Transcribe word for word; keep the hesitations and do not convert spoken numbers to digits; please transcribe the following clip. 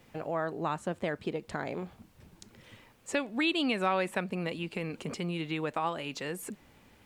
or loss of therapeutic time. So reading is always something that you can continue to do with all ages.